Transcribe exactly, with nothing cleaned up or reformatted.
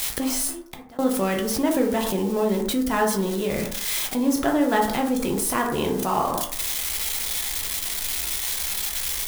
But his estate at Delaford was never reckoned more than two thousand a year, and his brother left everything sadly involved.